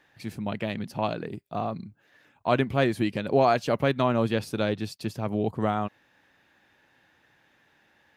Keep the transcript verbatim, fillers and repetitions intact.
for my game entirely. Um, I didn't play this weekend. Well, actually, I played nine holes yesterday just just to have a walk around.